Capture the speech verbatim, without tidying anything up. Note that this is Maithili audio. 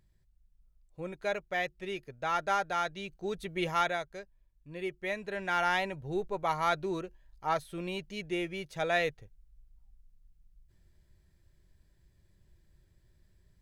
हुनकर पैतृक दादा दादी कूच बिहारक नृपेन्द्र नारायण भूप बहादुर आ सुनीति देवी छलथि।